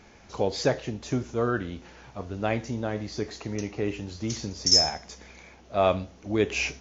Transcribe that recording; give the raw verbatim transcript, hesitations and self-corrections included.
called Section two thirty of the nineteen ninety-six Communications Decency Act, um, which